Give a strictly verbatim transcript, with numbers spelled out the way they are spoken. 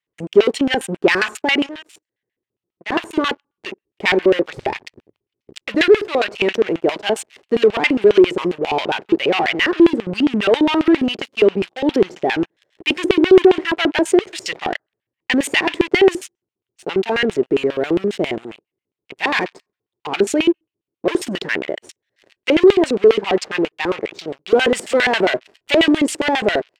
guilting us, gaslighting us, that's not the category of respect. If they're going to throw a tantrum and guilt us, then the writing really is on the wall about who they are. And that means we no longer need to feel beholden to them because they really don't have our best interest at heart. And the sad truth is, sometimes it be your own family. In fact, honestly, most of the time it is. Family has a really hard time with boundaries. You know, blood is forever. Family is forever.